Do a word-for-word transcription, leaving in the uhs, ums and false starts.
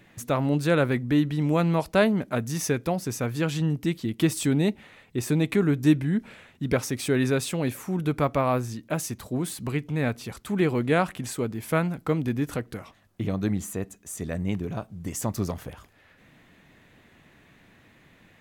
Star mondiale avec Baby One More Time, à dix-sept ans, c'est sa virginité qui est questionnée, et ce n'est que le début. Hypersexualisation et foule de paparazzi à ses trousses, Britney attire tous les regards, qu'ils soient des fans comme des détracteurs. Et en deux mille sept, c'est l'année de la descente aux enfers.